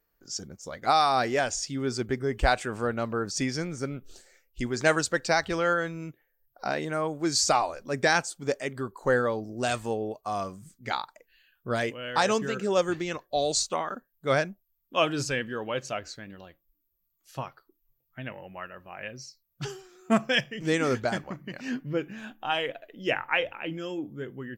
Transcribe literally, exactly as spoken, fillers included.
And it's like, ah, yes, he was a big league catcher for a number of seasons and he was never spectacular and, uh, you know, was solid. Like that's the Edgar Quero level of guy, right? Where I don't think he'll ever be an all-star. Go ahead. Well, I'm just saying, if you're a White Sox fan, you're like, fuck, I know Omar Narvaez. Like, they know the bad one. Yeah. But I, yeah, I, I know that what you're